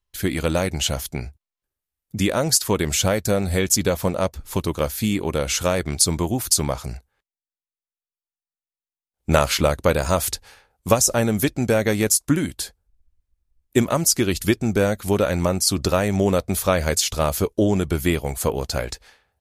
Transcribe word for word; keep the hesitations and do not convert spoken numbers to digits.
für ihre Leidenschaften. Die Angst vor dem Scheitern hält sie davon ab, Fotografie oder Schreiben zum Beruf zu machen. Nachschlag bei der Haft. Was einem Wittenberger jetzt blüht. Im Amtsgericht Wittenberg wurde ein Mann zu drei Monaten Freiheitsstrafe ohne Bewährung verurteilt.